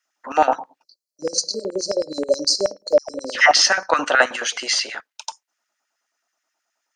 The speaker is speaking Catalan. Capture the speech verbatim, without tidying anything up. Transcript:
Amor. Mostra l'ús de la violència com a defensa contra la injustícia.